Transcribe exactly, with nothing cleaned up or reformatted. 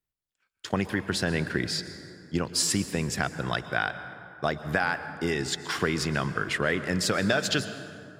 twenty-three percent increase. You don't see things happen like that. Like that is crazy numbers, right? And so, and that's just